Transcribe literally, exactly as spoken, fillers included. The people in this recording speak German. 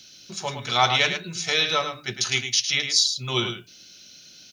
von Gradientenfeldern beträgt stets null.